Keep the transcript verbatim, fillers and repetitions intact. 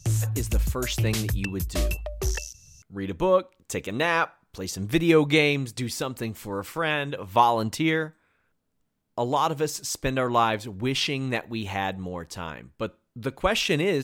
is the first thing that you would do? Read a book, take a nap, play some video games, do something for a friend, volunteer. A lot of us spend our lives wishing that we had more time. But the question is,